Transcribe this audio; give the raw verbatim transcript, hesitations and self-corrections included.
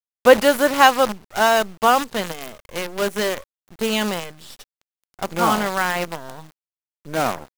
But does it have a, a bump in it? it? Was it damaged upon no. arrival? No.